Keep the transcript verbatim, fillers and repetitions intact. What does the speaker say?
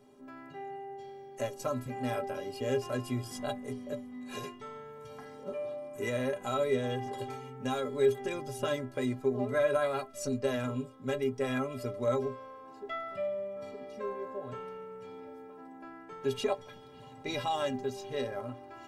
That's something nowadays, yes, as you say. Yeah, oh yes. No, we're still the same people. We've had our ups and downs, many downs as well. The shop behind us here